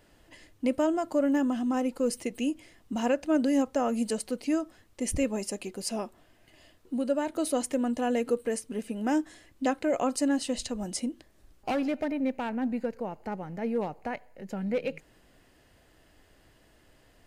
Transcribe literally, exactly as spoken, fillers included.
नेपालमा कोरोना महामारीको स्थिति भारतमा दुई हप्ता अघि जस्तो थियो त्यस्तै भइसकेको छ। बुधबारको स्वास्थ्य मन्त्रालयको प्रेस ब्रिफिङमा डाक्टर अर्चना श्रेष्ठ भन्छिन्, अहिले पनि नेपालमा विगतको हप्ता भन्दा यो हप्ता झन्डै एक